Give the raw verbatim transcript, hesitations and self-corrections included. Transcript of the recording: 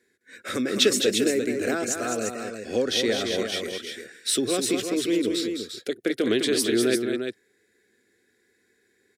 Manchester United hrá stále horšie a horšie. Súhlasíš plus minus? Tak pri tom Manchester United